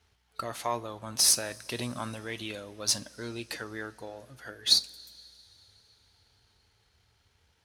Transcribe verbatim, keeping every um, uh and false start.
Garofalo once said getting on the radio was an early career goal of hers.